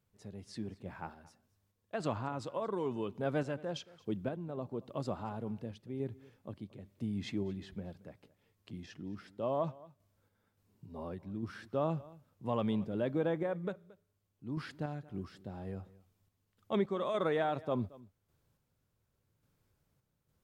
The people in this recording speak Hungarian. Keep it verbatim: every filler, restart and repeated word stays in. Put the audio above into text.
egyszer egy szürke ház. Ez a ház arról volt nevezetes, hogy benne lakott az a három testvér, akiket ti is jól ismertek. Kis lusta, nagy lusta, valamint a legöregebb, lusták lustája. Amikor arra jártam,